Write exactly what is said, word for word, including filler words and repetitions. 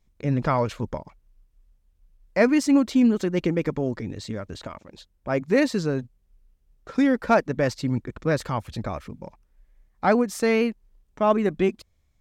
in the college football. Every single team looks like they can make a bowl game this year at this conference. Like, this is a clear-cut the best team, best conference in college football. I would say probably the Big